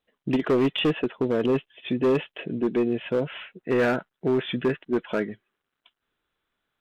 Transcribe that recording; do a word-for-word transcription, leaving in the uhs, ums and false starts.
Bilkovice se trouve à l'est-sud-est de Benešov et à au sud-est de Prague.